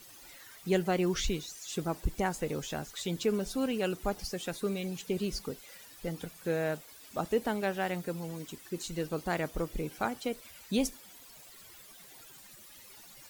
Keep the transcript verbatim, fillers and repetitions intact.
el va reuși și va putea să reușească și în ce măsură el poate să-și asume niște riscuri, pentru că atât angajarea în câmpul muncii cât și dezvoltarea propriei afaceri este